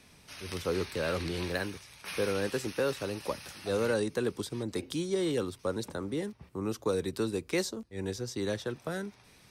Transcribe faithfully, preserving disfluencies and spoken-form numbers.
pues obvio quedaron bien grandes. Pero la neta sin pedo salen cuatro. Ya doradita le puse mantequilla y a los panes también. Unos cuadritos de queso. Mayonesa sriracha al pan.